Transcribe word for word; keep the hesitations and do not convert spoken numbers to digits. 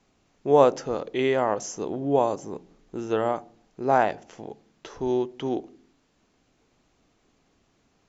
What else was there left to do?